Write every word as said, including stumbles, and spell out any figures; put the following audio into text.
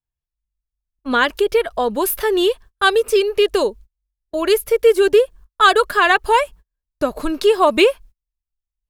মার্কেটের অবস্থা নিয়ে আমি চিন্তিত। পরিস্থিতি যদি আরও খারাপ হয় তখন কী হবে?